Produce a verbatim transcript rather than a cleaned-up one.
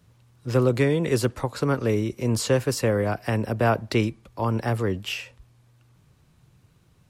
The lagoon is approximately in surface area and about deep on average.